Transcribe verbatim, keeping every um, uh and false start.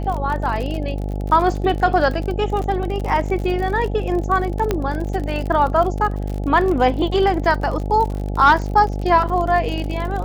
तो आवाज आई ही नहीं, हम स्प्लिट तक हो जाते हैं। क्योंकि सोशल मीडिया एक ऐसी चीज है ना कि इंसान एकदम मन से देख रहा होता है और उसका मन वहीं लग जाता है, उसको आसपास क्या हो रहा है एरिया में